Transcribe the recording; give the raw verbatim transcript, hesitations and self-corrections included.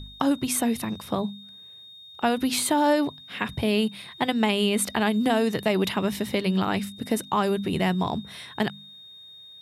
I would be so thankful. I would be so happy and amazed, and I know that they would have a fulfilling life because I would be their mom. And